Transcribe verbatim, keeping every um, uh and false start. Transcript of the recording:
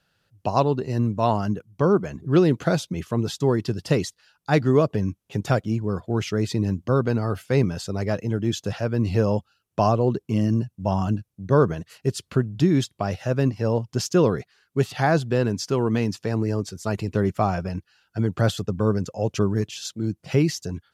bottled in bond bourbon. It really impressed me from the story to the taste. I grew up in Kentucky where horse racing and bourbon are famous, and I got introduced to Heaven Hill bottled in bond bourbon. It's produced by Heaven Hill Distillery, which has been and still remains family owned since nineteen thirty-five. And I'm impressed with the bourbon's ultra rich, smooth taste and